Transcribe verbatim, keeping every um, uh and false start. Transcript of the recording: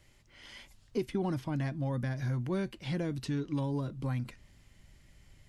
If you want to find out more about her work, head over to Lola Blank